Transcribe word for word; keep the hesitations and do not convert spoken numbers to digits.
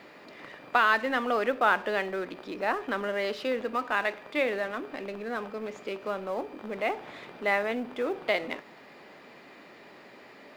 അപ്പോൾ ആദ്യം നമ്മൾ ഒരു പാർട്ട് കണ്ടുപിടിക്കുക. നമ്മൾ റേഷ്യോ എഴുതുമ്പോൾ കറക്റ്റ് എഴുതണം, അല്ലെങ്കിൽ നമുക്ക് മിസ്റ്റേക്ക് വന്നു പോകും. ഇവിടെ ലെവൻ ടു ടെൻ